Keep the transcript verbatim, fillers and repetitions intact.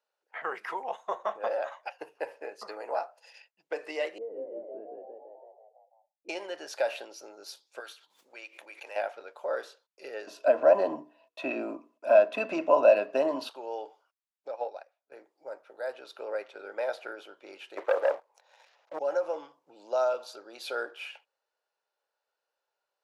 Very cool. Yeah, it's doing well. But the idea is, in the discussions in this first week, week and a half of the course, is I've run into uh, two people that have been in school the whole life. They went from graduate school right to their master's or PhD program. One of them loves the research,